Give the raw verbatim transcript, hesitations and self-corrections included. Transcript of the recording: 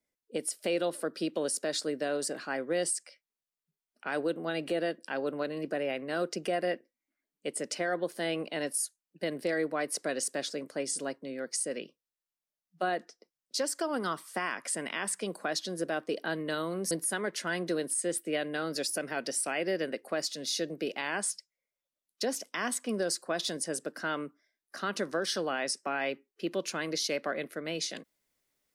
It's fatal for people, especially those at high risk. I wouldn't want to get it. I wouldn't want anybody I know to get it. It's a terrible thing, and it's been very widespread, especially in places like New York City. But just going off facts and asking questions about the unknowns, when some are trying to insist the unknowns are somehow decided and that questions shouldn't be asked, just asking those questions has become controversialized by people trying to shape our information.